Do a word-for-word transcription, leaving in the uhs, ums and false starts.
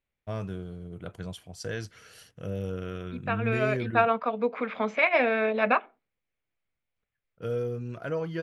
de la présence française, heu, Ils parlent, heu, mais ils le parlent encore beaucoup le français, heu, là-bas? Hem, alors il y a